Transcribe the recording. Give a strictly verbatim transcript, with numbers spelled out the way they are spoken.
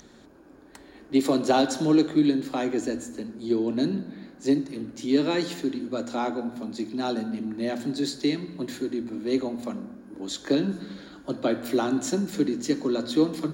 Die von Salzmolekülen freigesetzten Ionen sind im Tierreich für die Übertragung von Signalen im Nervensystem und für die Bewegung von Muskeln und bei Pflanzen für die Zirkulation von